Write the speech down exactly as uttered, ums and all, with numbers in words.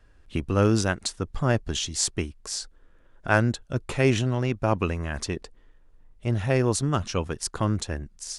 He blows at the pipe as she speaks, and, occasionally bubbling at it, inhales much of its contents.